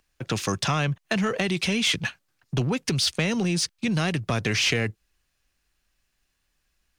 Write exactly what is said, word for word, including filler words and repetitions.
of her time and her education. The victims' families, united by their shared